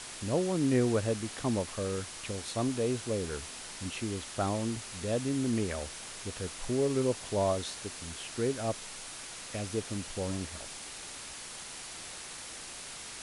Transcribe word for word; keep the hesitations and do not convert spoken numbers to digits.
No one knew what had become of her till some days later, when she was found dead in the meal, with her poor little claws sticking straight up as if imploring help.